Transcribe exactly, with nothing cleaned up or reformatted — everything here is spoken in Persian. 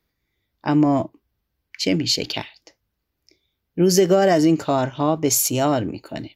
اما چه میشه کرد؟ روزگار از این کارها بسیار میکنه.